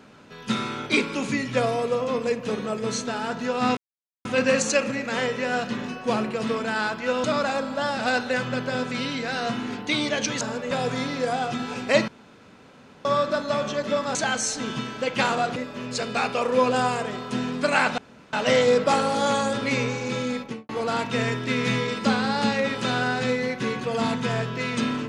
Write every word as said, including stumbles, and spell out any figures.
Il tuo figliolo là intorno allo stadio a vedere se rimedia qualche autoradio. Sorella è andata via, tira giù i sani via e dall'oggi come sassi dei cavalli si è andato a ruolare tra le mani. Piccola che ti vai, vai, piccola che ti